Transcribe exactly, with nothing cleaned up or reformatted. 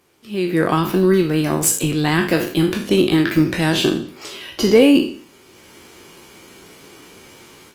Behavior often reveals a lack of empathy and compassion. Today,